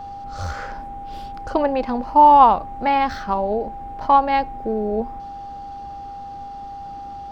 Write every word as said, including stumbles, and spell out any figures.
คือมันมีทั้งพ่อแม่เขาพ่อแม่กู